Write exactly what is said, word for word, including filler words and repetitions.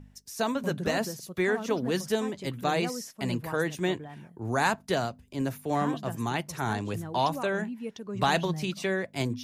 some of the best spiritual wisdom, advice, and encouragement wrapped up in the form of my time with author, Bible teacher, and